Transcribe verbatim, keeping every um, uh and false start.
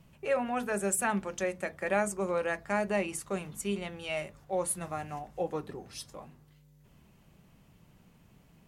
Evo možda za sam početak razgovora kada i s kojim ciljem je osnovano ovo društvo.